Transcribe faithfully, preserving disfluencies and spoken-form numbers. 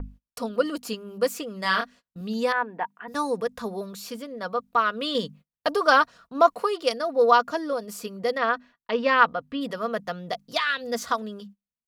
ꯊꯣꯡꯕ ꯂꯨꯆꯤꯡꯕꯁꯤꯡꯅ ꯃꯤꯌꯥꯝꯗ ꯑꯅꯧꯕ ꯊꯧꯑꯣꯡ ꯁꯤꯖꯤꯟꯅꯕ ꯄꯥꯝꯃꯤ ꯑꯗꯨꯒ ꯃꯈꯣꯏꯒꯤ ꯑꯅꯧꯕ ꯋꯥꯈꯜꯂꯣꯟꯁꯤꯡꯗꯅ ꯑꯌꯥꯕ ꯄꯤꯗꯕ ꯃꯇꯝꯗ ꯌꯥꯝꯅ ꯁꯥꯎꯅꯤꯡꯢ꯫